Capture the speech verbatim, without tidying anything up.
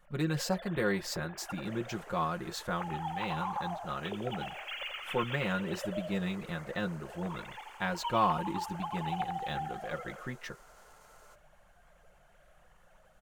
But in a secondary sense, the image of God is found in man and not in woman. For man is the beginning and end of woman, as God is the beginning and end of every creature.